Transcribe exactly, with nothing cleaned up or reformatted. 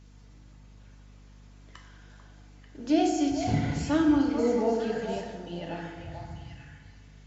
десять самых глубоких рек мира.